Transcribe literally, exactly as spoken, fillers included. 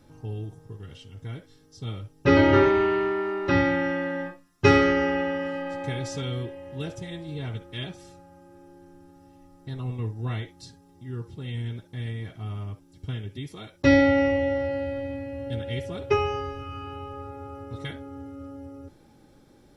whole progression, okay? So, okay, so left hand you have an F, and on the right you're playing a uh, you're playing a D flat and an A flat, okay?